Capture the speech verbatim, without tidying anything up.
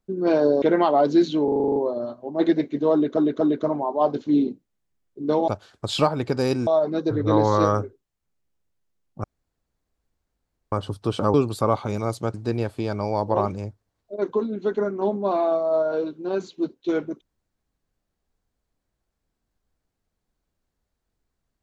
آه، كريم عبد العزيز و- وماجد الكدواني اللي كان اللي كان اللي كانوا مع بعض فيه، اللي هو طب ما تشرح لي كده ايه ال- نادي اللي الرجال هو السري. ما شفتوش او بصراحة، يعني انا سمعت الدنيا فيه ان هو عبارة عن ايه. كل الفكرة إن هم ناس بت...